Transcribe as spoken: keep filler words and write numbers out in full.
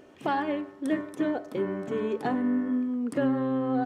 Five little Indian girls.